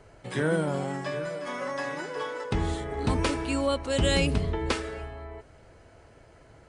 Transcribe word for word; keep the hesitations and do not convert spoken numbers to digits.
Girl, I'ma cook you up at eight.